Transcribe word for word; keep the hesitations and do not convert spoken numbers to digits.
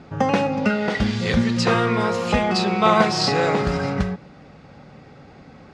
Every time I think to myself,